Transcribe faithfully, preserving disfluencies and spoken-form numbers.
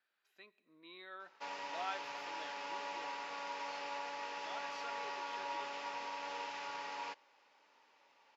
Think near, live from there. Not as sunny as it should be.